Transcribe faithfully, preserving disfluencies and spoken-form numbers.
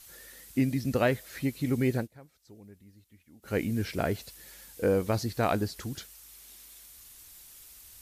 in diesen drei, vier Kilometern Kampfzone, die sich durch die Ukraine schleicht, äh, was sich da alles tut.